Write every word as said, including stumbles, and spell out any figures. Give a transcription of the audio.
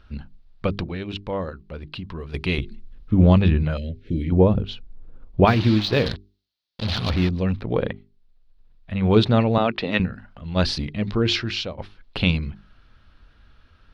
but the way was barred by the keeper of the gate, who wanted to know who he was, why he was there, and how he had learnt the way. And he was not allowed to enter unless the Empress herself came